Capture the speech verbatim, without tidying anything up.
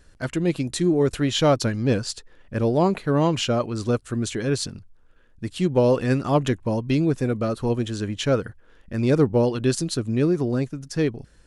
After making two or three shots I missed, and a long carom shot was left for Mister Edison, the cue ball and object ball being within about twelve inches of each other, and the other ball a distance of nearly the length of the table.